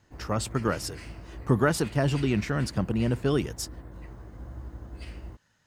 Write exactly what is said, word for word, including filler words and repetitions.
Trust Progressive. Progressive Casualty Insurance Company and Affiliates.